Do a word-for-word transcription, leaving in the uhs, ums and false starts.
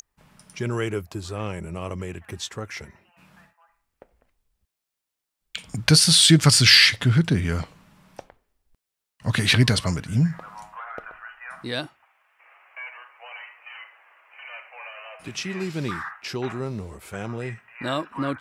Generative design and automated construction. Das ist jedenfalls eine schicke Hütte hier. Okay, ich rede erstmal mit ihm. Ja. Did she leave any children or family? No, no